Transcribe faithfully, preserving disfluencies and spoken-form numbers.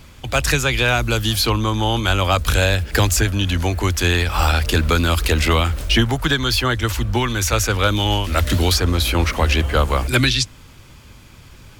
Pas très agréable à vivre sur le moment, mais alors après, quand c'est venu du bon côté, ah, quel bonheur, quelle joie. J'ai eu beaucoup d'émotions avec le football, mais ça, c'est vraiment la plus grosse émotion que je crois que j'ai pu avoir. La magie